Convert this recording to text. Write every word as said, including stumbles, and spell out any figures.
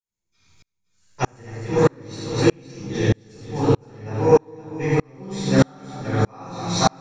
Addirittura gli studi di struttura dei lavori vengono considerati come base